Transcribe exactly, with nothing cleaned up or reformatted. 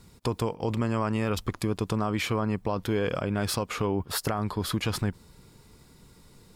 Toto odmeňovanie, respektíve toto navyšovanie platu je aj najslabšou stránkou súčasnej